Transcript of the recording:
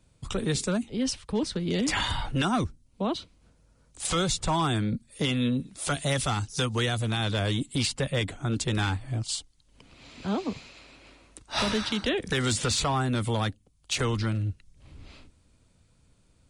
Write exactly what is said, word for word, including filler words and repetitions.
Chocolate yesterday? Yes, of course were you. No. What? First time in forever that we haven't had a Easter egg hunt in our house. Oh. What did you do? There was the sign of, like, children